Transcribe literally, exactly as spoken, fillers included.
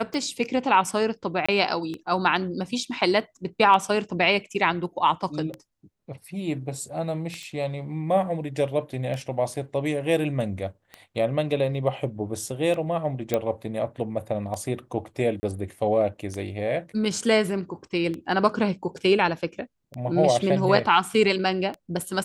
جربتش فكرة العصاير الطبيعية قوي، او مع ما فيش محلات بتبيع عصاير طبيعية كتير عندكم لا، اعتقد. في، بس انا مش يعني ما عمري جربت اني اشرب عصير طبيعي غير المانجا. يعني المانجا لاني بحبه، بس غيره ما عمري جربت اني اطلب مثلا عصير كوكتيل، قصدك فواكه زي هيك. مش لازم كوكتيل، انا بكره الكوكتيل على فكرة. ما هو مش من عشان هواة هيك. عصير المانجا، بس